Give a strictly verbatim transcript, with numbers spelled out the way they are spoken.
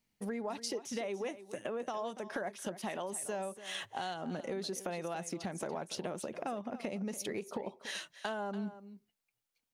rewatch it today with with all of the correct subtitles. So um, it was just funny. The last few times I watched it, I was like, oh, okay, mystery, cool. Um,